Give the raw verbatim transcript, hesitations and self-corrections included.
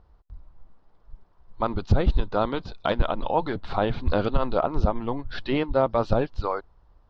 Man bezeichnet damit eine an Orgelpfeifen erinnernde Ansammlung stehender Basaltsäulen.